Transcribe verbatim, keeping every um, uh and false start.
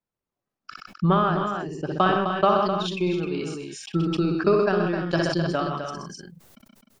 Mods is the final thought industry release to include co-founder Dustin Donaldson.